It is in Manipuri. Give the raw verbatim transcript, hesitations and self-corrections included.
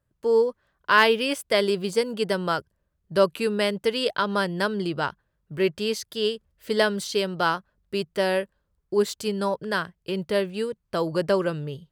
ꯄꯨ ꯑꯥꯏꯔꯤꯁ ꯇꯦꯂꯤꯚꯤꯖꯟꯒꯤꯗꯃꯛ ꯗꯣꯀ꯭ꯌꯨꯃꯦꯟꯇꯔꯤ ꯑꯃ ꯅꯝꯂꯤꯕ ꯕ꯭ꯔꯤꯇꯤꯁꯀꯤ ꯐꯤꯂꯝ ꯁꯦꯝꯕ ꯄꯤꯇꯔ ꯎꯁꯇꯤꯅꯣꯚꯅ ꯏꯟꯇꯔꯚ꯭ꯌꯨ ꯇꯧꯒꯗꯧꯔꯝꯃꯤ꯫